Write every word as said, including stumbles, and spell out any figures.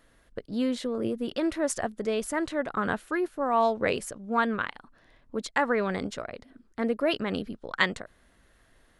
But usually the interest of the day centered on a free-for-all race of one mile, which everyone enjoyed, and a great many people entered.